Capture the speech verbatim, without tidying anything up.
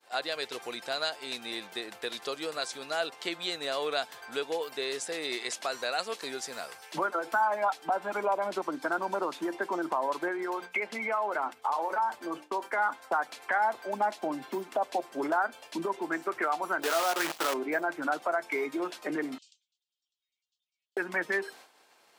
área metropolitana en el de, territorio nacional. ¿Qué viene ahora luego de ese espaldarazo que dio el Senado? Bueno, esta área va a ser el área metropolitana número siete con el favor de Dios. ¿Qué sigue ahora? Ahora nos toca sacar una consulta popular, un documento que vamos a enviar a la Registraduría Nacional para que ellos en el tres meses